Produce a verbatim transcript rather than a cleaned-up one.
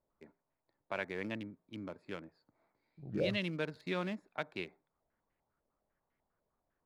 para que vengan in- inversiones. Yeah. ¿Vienen inversiones a qué?